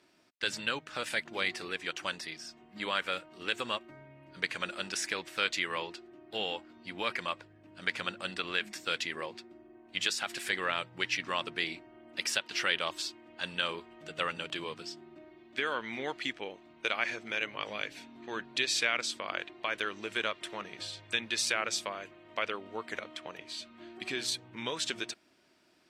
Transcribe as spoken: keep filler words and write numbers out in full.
There's no perfect way to live your twenties. You either live them up and become an underskilled thirty-year-old, or you work them up and become an underlived thirty-year-old. You just have to figure out which you'd rather be, accept the trade-offs, and know that there are no do-overs. There are more people that I have met in my life who are dissatisfied by their live-it-up twenties than dissatisfied by their work-it-up twenties. Because most of the time,